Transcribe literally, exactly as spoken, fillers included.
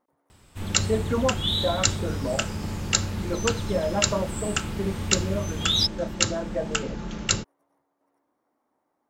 Quelques mois plus tard seulement, il retient l'attention du sélectionneur de l'équipe nationale ghanéenne.